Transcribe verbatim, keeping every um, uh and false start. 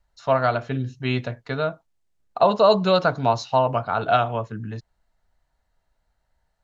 تتفرج على فيلم في بيتك كده، او تقضي وقتك مع اصحابك على القهوة في البلاي.